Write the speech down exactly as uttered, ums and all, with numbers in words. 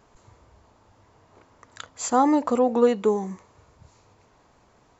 самый круглый дом